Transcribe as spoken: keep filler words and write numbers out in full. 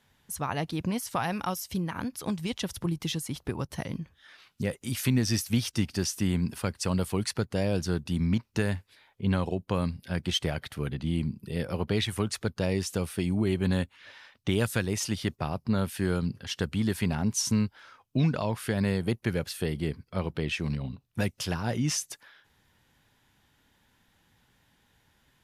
das Wahlergebnis vor allem aus finanz- und wirtschaftspolitischer Sicht beurteilen? Ja, ich finde, es ist wichtig, dass die Fraktion der Volkspartei, also die Mitte in Europa, äh, gestärkt wurde. Die äh, Europäische Volkspartei ist auf E U-Ebene der verlässliche Partner für stabile Finanzen und auch für eine wettbewerbsfähige Europäische Union. Weil klar ist,